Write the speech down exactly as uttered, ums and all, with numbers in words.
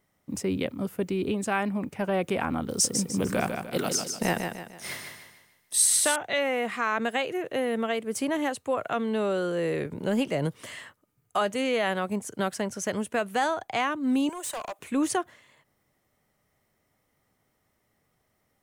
til hjemmet, fordi ens egen hund kan reagere anderledes, end den vil gøre ellers. Ja, ja, ja. Så øh, har Merete, øh, Merete Bettina her spurgt om noget, øh, noget helt andet. Og det er nok, nok så interessant. Hun spørger, hvad er minuser og plusser